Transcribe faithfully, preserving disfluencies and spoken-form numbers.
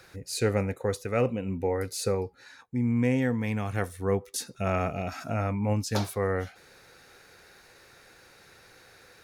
serve on the course development board, so we may or may not have roped uh, uh, Mons in for